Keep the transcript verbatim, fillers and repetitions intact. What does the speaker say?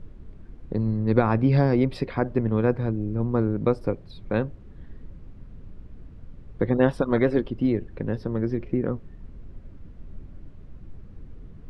ان بعديها يمسك حد من ولادها اللي هم الباستردز، فاهم؟ فكان هيحصل مجازر كتير، كان هيحصل مجازر كتير اوي.